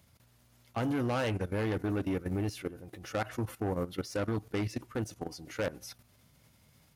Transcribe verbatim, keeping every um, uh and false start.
Underlying the variability of administrative and contractual forms are several basic principles and trends.